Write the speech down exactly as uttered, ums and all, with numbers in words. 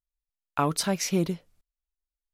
Aftrækshætte